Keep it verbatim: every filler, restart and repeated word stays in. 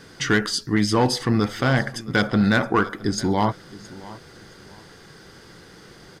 matrix results from the fact that the network is locked.